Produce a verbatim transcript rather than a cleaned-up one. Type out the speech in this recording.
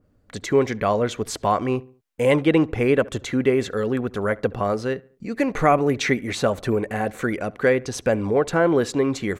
to two hundred dollars with SpotMe, and getting paid up to two days early with direct deposit, you can probably treat yourself to an ad-free upgrade to spend more time listening to your